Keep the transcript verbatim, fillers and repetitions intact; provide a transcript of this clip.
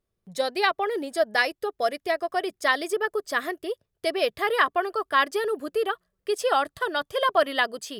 ଯଦି ଆପଣ ନିଜ ଦାୟିତ୍ୱ ପରିତ୍ୟାଗ କରି ଚାଲିଯିବାକୁ ଚାହାଁନ୍ତି, ତେବେ ଏଠାରେ ଆପଣଙ୍କ କାର୍ଯ୍ୟାନୁଭୂତିର କିଛି ଅର୍ଥ ନଥିଲା ପରି ଲାଗୁଛି।